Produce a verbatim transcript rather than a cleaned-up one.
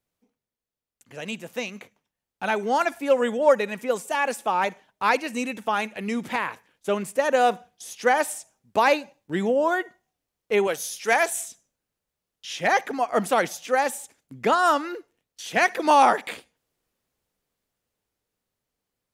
because I need to think, and I want to feel rewarded and feel satisfied. I just needed to find a new path. So instead of stress, bite, reward, it was stress, check mark. I'm sorry, stress, gum, check mark.